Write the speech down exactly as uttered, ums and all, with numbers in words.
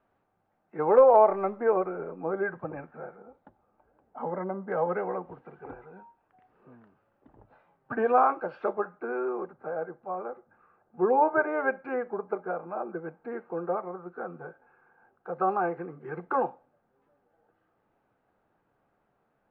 எவ்வளோ அவரை நம்பி அவர் முதலீடு பண்ணியிருக்கிறாரு, அவரை நம்பி அவர் எவ்வளோ கொடுத்துருக்கிறாரு. இப்படிலாம் கஷ்டப்பட்டு ஒரு தயாரிப்பாளர் இவ்வளோ பெரிய வெற்றியை கொடுத்துருக்காருன்னா அந்த வெற்றியை கொண்டாடுறதுக்கு அந்த கதாநாயகன் இங்கே இருக்கணும்.